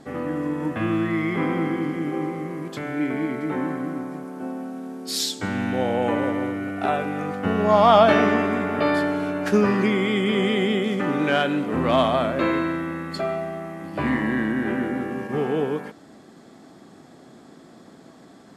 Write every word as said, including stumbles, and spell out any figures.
You greet me, small and white, clean and bright. You look